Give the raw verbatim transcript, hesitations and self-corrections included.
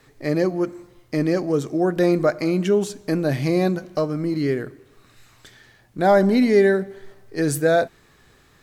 and it would and it was ordained by angels in the hand of a mediator. Now a mediator is that